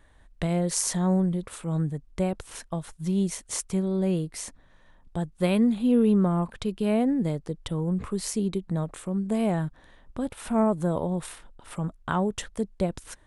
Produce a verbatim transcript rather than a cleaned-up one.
Bells sounded from the depths of these still lakes, but then he remarked again that the tone proceeded not from there, but farther off, from out the depths